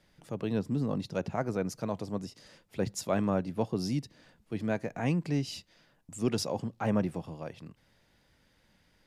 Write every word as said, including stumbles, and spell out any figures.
verbringe. Das müssen auch nicht drei Tage sein. Es kann auch, dass man sich vielleicht zweimal die Woche sieht, wo ich merke, eigentlich würde es auch einmal die Woche reichen.